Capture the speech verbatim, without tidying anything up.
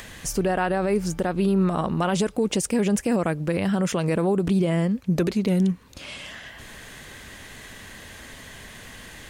Studia Rádia Wave zdravím manažerku českého ženského rugby Hanu Šlangerovou. Dobrý den. Dobrý den.